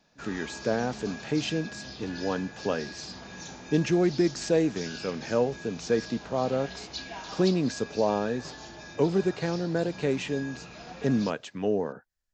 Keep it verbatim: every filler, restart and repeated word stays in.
for your staff and patients in one place. Enjoy big savings on health and safety products, cleaning supplies, over-the-counter medications, and much more.